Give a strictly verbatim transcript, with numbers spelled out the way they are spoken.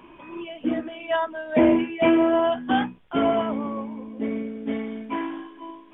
Can you hear me on the radio?